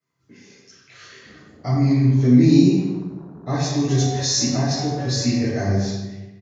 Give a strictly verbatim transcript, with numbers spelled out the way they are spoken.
I mean, for me, I still just perceive, I still perceive it as